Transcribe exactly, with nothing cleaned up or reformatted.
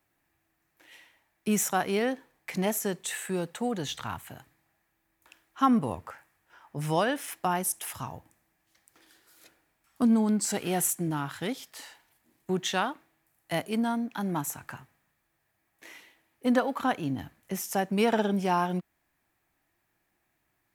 Israel, Knesset für Todesstrafe. Hamburg, Wolf beißt Frau. Und nun zur ersten Nachricht. Butscha, Erinnern an Massaker. In der Ukraine ist seit mehreren Jahren